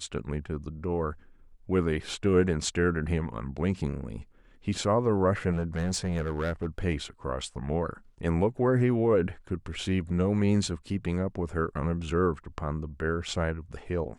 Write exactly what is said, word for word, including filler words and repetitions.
instantly to the door, where they stood and stared at him unblinkingly. He saw the Russian advancing at a rapid pace across the moor, and look where he would, could perceive no means of keeping up with her unobserved upon the bare side of the hill.